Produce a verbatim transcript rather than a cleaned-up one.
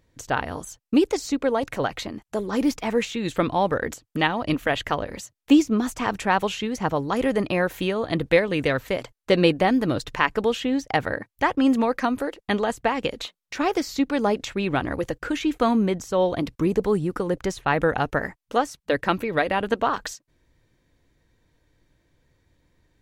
styles. Meet the Super Light Collection, the lightest ever shoes from Allbirds, now in fresh colors. These must-have travel shoes have a lighter-than-air feel and barely-there fit that made them the most packable shoes ever. That means more comfort and less baggage. Try the Super Light Tree Runner with a cushy foam midsole and breathable eucalyptus fiber upper. Plus, they're comfy right out of the box.